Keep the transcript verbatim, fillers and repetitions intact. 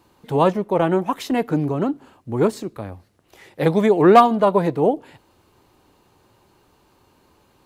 도와줄 거라는 확신의 근거는 뭐였을까요? 애굽이 올라온다고 해도